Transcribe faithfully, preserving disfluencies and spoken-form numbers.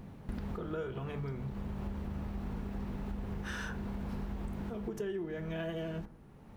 ก็เลิกแล้วไงมึงแล้วกูจะอยู่ยังไงอะ